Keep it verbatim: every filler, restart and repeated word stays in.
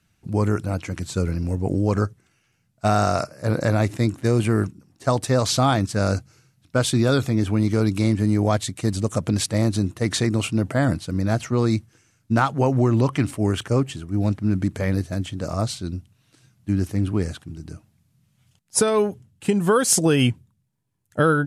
water, not drinking soda anymore, but water. Uh, and, and I think those are telltale signs. Uh, especially the other thing is when you go to games and you watch the kids look up in the stands and take signals from their parents. I mean, that's really not what we're looking for as coaches. We want them to be paying attention to us and do the things we ask them to do. So conversely, or